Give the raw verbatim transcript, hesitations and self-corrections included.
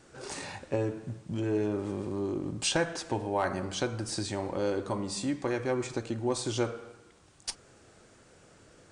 Przed powołaniem, przed decyzją komisji pojawiały się takie głosy, że